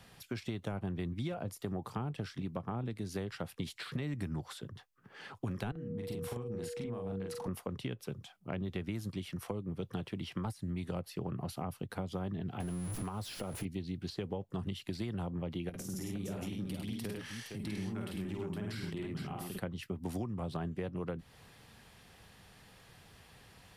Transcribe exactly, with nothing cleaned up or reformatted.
Es besteht darin, wenn wir als demokratisch-liberale Gesellschaft nicht schnell genug sind und dann mit den Folgen des Klimawandels konfrontiert sind. Eine der wesentlichen Folgen wird natürlich Massenmigration aus Afrika sein, in einem Maßstab, wie wir sie bisher überhaupt noch nicht gesehen haben, weil die ganzen seeartigen Gebiete, in denen hunderte Millionen Menschen leben, in Afrika nicht mehr bewohnbar sein werden oder